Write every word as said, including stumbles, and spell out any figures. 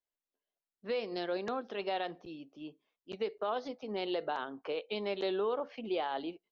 Vennero inoltre garantiti i depositi nelle banche e nelle loro filiali.